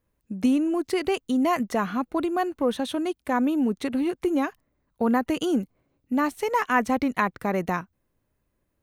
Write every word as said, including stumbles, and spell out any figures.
ᱫᱤᱱ ᱢᱩᱪᱟᱹᱫ ᱨᱮ ᱤᱧᱟᱹᱜ ᱡᱟᱦᱟᱸ ᱯᱚᱨᱤᱢᱟᱱ ᱯᱨᱚᱥᱟᱥᱚᱱᱤᱠ ᱠᱟᱹᱢᱤ ᱢᱩᱪᱟᱹᱫ ᱦᱩᱭᱩᱜ ᱛᱤᱧᱟᱹ, ᱚᱱᱟᱛᱮ ᱤᱧ ᱱᱟᱥᱮᱱᱟᱜ ᱟᱡᱷᱟᱴ ᱤᱧ ᱟᱴᱠᱟᱨ ᱮᱫᱟ ᱾